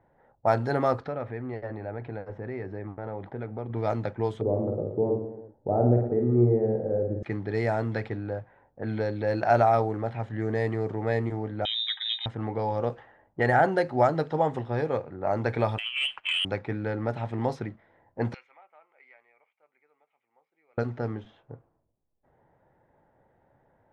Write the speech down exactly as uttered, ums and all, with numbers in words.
وعندنا ما اكترها فاهمني، يعني الاماكن الاثريه زي ما انا قلت لك برضو، عندك الاقصر وعندك اسوان، وعندك فاهمني آه، في اسكندريه عندك ال ال ال- القلعه والمتحف اليوناني والروماني والمتحف المجوهرات. يعني عندك، وعندك طبعا في القاهره اللي عندك الاهرام، عندك ال- المتحف المصري. انت سمعت عن، يعني رحت قبل كده المتحف المصري ولا انت مش؟